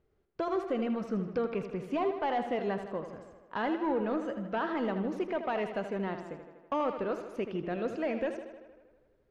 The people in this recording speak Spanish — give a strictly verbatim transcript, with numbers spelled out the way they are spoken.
Todos tenemos un toque especial para hacer las cosas. Algunos bajan la música para estacionarse. Otros se quitan los lentes